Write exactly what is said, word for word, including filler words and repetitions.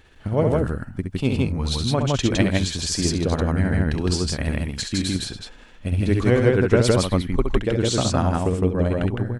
However, the king was much too anxious to see his daughter married to listen to any excuses, and he declared that a dress must be put together somehow for the bride to wear.